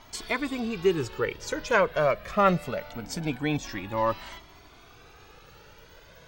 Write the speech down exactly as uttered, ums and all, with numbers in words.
Everything he did is great. Search out uh, Conflict with Sidney Greenstreet, or